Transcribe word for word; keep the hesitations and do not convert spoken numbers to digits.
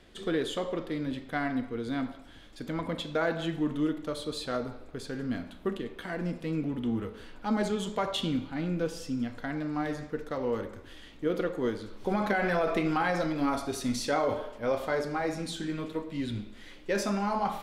Escolher só proteína de carne, por exemplo, você tem uma quantidade de gordura que está associada com esse alimento. Por quê? Carne tem gordura. Ah, mas eu uso patinho. Ainda assim, a carne é mais hipercalórica. E outra coisa, como a carne ela tem mais aminoácido essencial, ela faz mais insulinotropismo. E essa não é uma